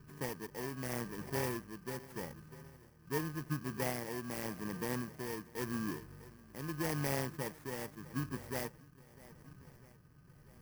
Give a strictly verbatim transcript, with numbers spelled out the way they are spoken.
called the Old Mines and Quarries with Death Trap. Dozens of people die in old mines and abandoned quarries every year. Underground mine top shafts is deep as South